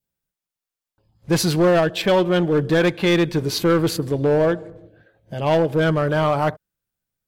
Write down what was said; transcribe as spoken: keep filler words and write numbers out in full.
This is where our children were dedicated to the service of the Lord, and all of them are now active